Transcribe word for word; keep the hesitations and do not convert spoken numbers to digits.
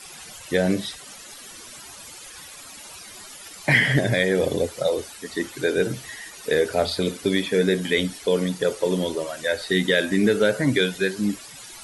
Yani eyvallah, sağ olasın, teşekkür ederim. Ee, karşılıklı bir şöyle brainstorming yapalım o zaman. Ya şey geldiğinde zaten gözlerinin